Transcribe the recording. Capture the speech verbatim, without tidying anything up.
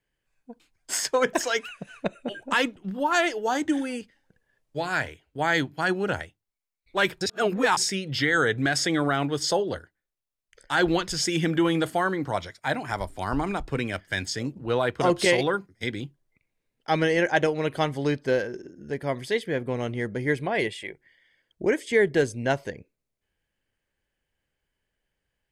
So it's like, I why why do we why why why would I like to see Jared messing around with solar? I want to see him doing the farming projects. I don't have a farm. I'm not putting up fencing. Will I put okay. up solar? Maybe. I'm gonna. I don't want to convolute the the conversation we have going on here, but here's my issue. What if Jared does nothing?